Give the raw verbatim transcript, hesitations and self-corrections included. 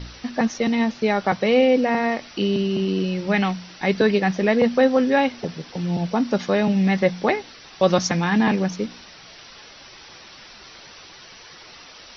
canciones así a capela y bueno, ahí tuve que cancelar y después volvió a este, pues como, ¿cuánto fue? ¿Un mes después? ¿O dos semanas? Algo así.